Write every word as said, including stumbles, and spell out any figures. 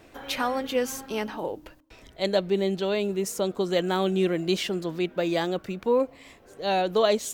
challenges, and hope. And I've been enjoying this song because there are now new renditions of it by younger people. Uh, though I